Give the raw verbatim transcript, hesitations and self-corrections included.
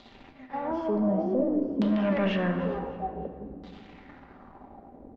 Сильно, сильно, сильно обожаю.